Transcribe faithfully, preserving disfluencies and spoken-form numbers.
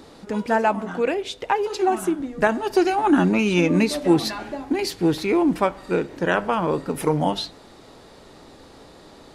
Întâmpla la București, aici la Sibiu. Dar nu totdeauna, nu-i, nu-i spus. Da, da. Nu-i spus, eu îmi fac treaba că frumos.